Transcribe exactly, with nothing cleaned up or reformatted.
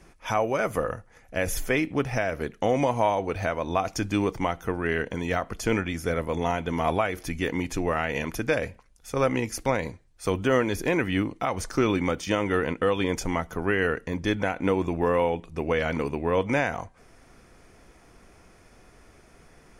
However, as fate would have it, Omaha would have a lot to do with my career and the opportunities that have aligned in my life to get me to where I am today. So let me explain. So during this interview, I was clearly much younger and early into my career and did not know the world the way I know the world now.